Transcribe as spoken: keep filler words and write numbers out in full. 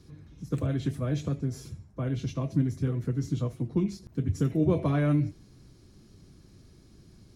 Das ist der Bayerische Freistaat, das Bayerische Staatsministerium für Wissenschaft und Kunst, der Bezirk Oberbayern,